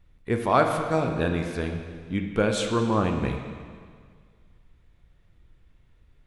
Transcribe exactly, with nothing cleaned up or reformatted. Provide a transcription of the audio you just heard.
If I've forgotten anything, you'd best remind me.